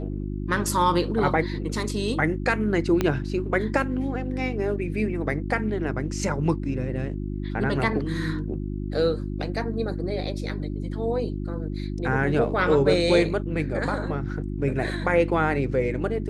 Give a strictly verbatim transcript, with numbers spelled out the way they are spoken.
Mang sò về cũng À được bánh để trang trí. bánh căn này chú nhỉ? Chị có bánh căn đúng không? Em nghe người ta review nhưng mà bánh căn nên là bánh xèo mực gì đấy đấy. Khả Nhưng năng bánh là căn, cũng, cũng... ừ bánh căn nhưng mà vấn đề là em chỉ ăn được cái thế thôi, còn nếu mà À muốn nhở, mua quà mang ừ em về quên ấy, mất mình ở Bắc mà mình lại bay qua thì về nó mất hết